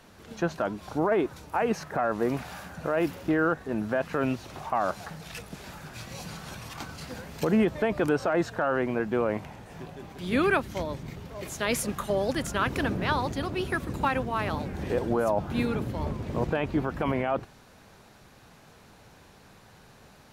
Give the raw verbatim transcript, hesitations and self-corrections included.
Just a great ice carving right here in Veterans Park. What do you think of this ice carving they're doing? Beautiful. It's nice and cold. It's not going to melt. It'll be here for quite a while. It will. It's beautiful. Well, thank you for coming out.